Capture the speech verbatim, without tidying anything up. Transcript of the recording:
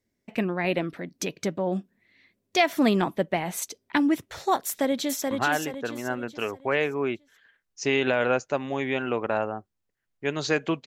second rate and predictable. Definitely not the best. And with plots that are just that are just Mal y that are just that terminan are dentro just del that are juego y sí, la verdad está muy bien lograda. Yo no sé, ¿tú